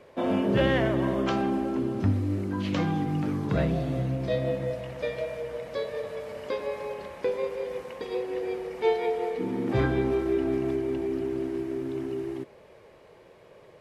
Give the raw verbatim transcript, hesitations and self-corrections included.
Down came the rain.